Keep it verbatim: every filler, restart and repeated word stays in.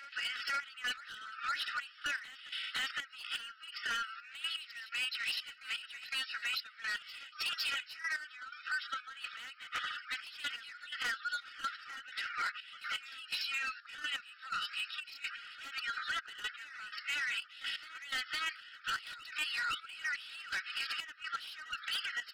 and starting up uh, March twenty-third, that's going to be eight weeks of major, major, major transformation for that. Teach you how to turn on your own personal money magnet. We're going to teach you how to get rid of that little self-saboteur that keeps you kind of broke. It keeps you having a limit on your prosperity. We're going to then uh, cultivate your own inner healer, because you're going to be able to show up big in this